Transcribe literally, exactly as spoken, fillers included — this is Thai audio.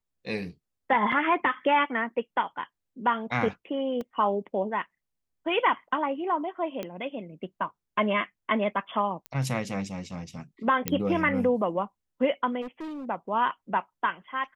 เออแต่ถ้าให้ตักแยกนะติ๊กต็อกอะบางคลิปอ่าที่เขาโพสอะเฮ้ยแบบอะไรที่เราไม่เคยเห็นเราได้เห็นในติ๊กต็อกอันเนี้ยอันเนี้ยตักชอบอ่าใช่ใช่ใช่ใช่ใช่บางเห็นคลิปที่มันด้วยเห็นด้วยดูแบบว่าเฮ้ย Amazing แบบว่าแบบต่างชาติ